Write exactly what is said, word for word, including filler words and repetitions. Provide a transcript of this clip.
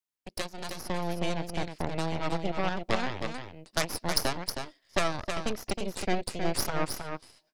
it doesn't necessarily mean it's good for a million other people out there, and vice versa. So I think sticking true to yourself